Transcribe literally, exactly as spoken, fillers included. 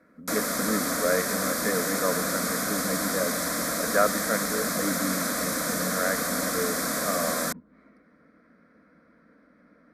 get to read, right? And when I say read all the time, because maybe that's a job you're trying to do, maybe an interaction with um,